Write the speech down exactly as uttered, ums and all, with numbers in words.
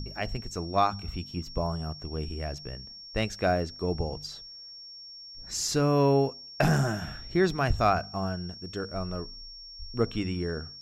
I think it's a lock if he keeps balling out the way he has been. Thanks, guys. Go Bolts. So here's my thought on the on the Rookie of the Year